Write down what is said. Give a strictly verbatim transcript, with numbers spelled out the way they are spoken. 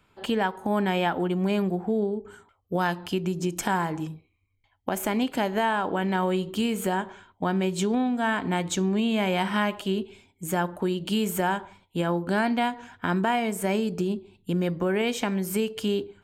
kila kona ya ulimwengu huu wa kidijitali. Wasanii kadhaa wanaoigiza wamejiunga na Jumuiya ya Haki za Kuigiza ya Uganda, ambayo zaidi imeboresha muziki